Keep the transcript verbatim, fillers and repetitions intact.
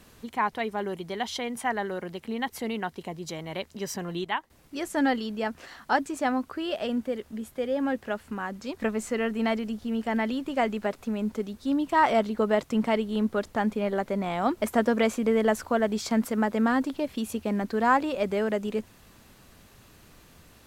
dedicato ai valori della scienza e alla loro declinazione in ottica di genere. Io sono Lida. Io sono Lidia. Oggi siamo qui e intervisteremo il prof Maggi, professore ordinario di chimica analitica al Dipartimento di Chimica e ha ricoperto incarichi importanti nell'Ateneo. È stato preside della Scuola di Scienze Matematiche, Fisiche e Naturali ed è ora direttore